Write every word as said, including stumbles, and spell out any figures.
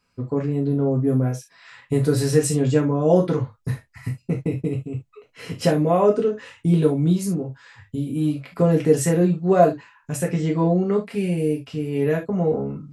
corriendo y no volvió más. Entonces el señor llamó a otro, llamó a otro y lo mismo, y y con el tercero igual, hasta que llegó uno que que era como